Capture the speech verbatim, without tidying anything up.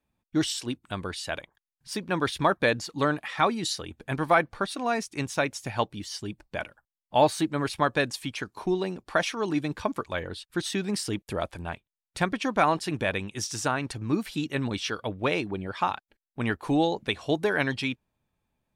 Your Sleep Number setting. Sleep Number smart beds learn how you sleep and provide personalized insights to help you sleep better. All Sleep Number smart beds feature cooling, pressure-relieving comfort layers for soothing sleep throughout the night. Temperature-balancing bedding is designed to move heat and moisture away when you're hot. When you're cool, they hold their energy